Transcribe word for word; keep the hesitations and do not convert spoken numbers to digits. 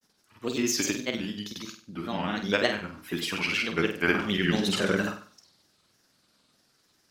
Voyez ce signal qui, devant un immeuble, fait sur le milieu de la